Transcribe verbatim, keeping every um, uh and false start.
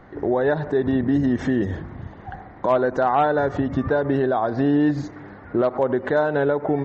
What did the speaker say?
ويهتدي به فيه. قال تعالى في كتابه العزيز: لقد كان لكم